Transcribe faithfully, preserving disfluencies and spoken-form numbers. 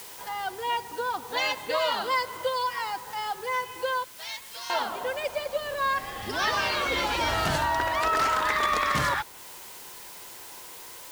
M, let's go, let's go, let's go S M, let's go, let's go. Indonesia juara. Juara Indonesia.